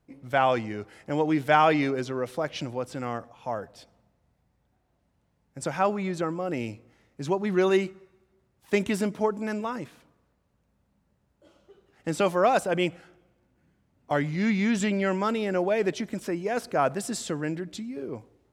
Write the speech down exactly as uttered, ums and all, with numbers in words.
value. And what we value is a reflection of what's in our heart. And so how we use our money is what we really think is important in life. And so for us, I mean, are you using your money in a way that you can say, yes, God, this is surrendered to you?